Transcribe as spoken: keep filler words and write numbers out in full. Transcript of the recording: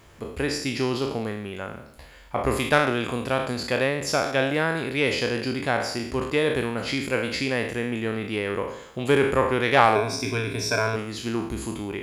prestigioso come il Milan. Approfittando del contratto in scadenza, Galliani riesce ad aggiudicarsi il portiere per una cifra vicina ai tre milioni di euro, un vero e proprio regalo, visti quelli che saranno gli sviluppi futuri.